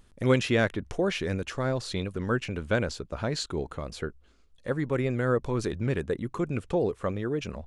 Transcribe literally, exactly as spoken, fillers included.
And when she acted Portia in the trial scene of The Merchant of Venice at the high school concert, everybody in Mariposa admitted that you couldn't have told it from the original.